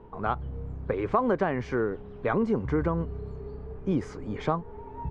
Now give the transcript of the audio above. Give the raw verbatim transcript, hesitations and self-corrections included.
的北方的战士梁敬之争，一死一伤。